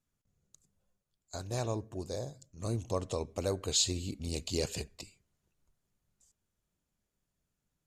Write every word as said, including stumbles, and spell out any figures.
Anhela el poder no importa el preu que sigui ni a qui afecti.